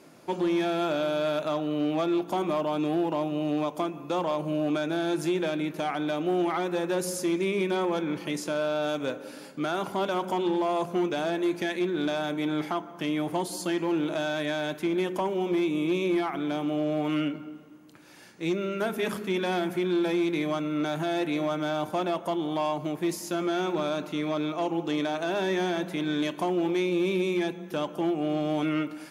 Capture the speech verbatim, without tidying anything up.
ضياء والقمر نورا وقدره منازل لتعلموا عدد السنين والحساب ما خلق الله ذلك إلا بالحق يفصل الآيات لقوم يعلمون إن في اختلاف الليل والنهار وما خلق الله في السماوات والأرض لآيات لقوم يتقون